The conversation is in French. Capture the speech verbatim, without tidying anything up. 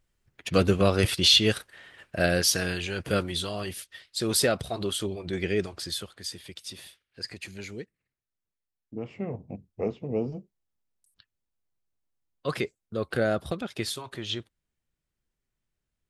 Tu vas devoir réfléchir. Euh, c'est un jeu un peu amusant. Il f- C'est aussi à prendre au second degré, donc c'est sûr que c'est fictif. Est-ce que tu veux jouer? Bien sûr, bien sûr, vas-y. Ok. Donc, euh, première question que j'ai.